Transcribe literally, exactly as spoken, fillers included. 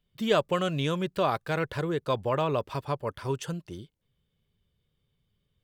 ଯଦି ଆପଣ ନିୟମିତ ଆକାରଠାରୁ ଏକ ବଡ଼ ଲଫାଫା ପଠାଉଛନ୍ତି